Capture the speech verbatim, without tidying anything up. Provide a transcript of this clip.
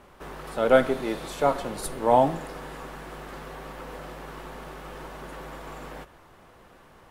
So don't get the instructions wrong.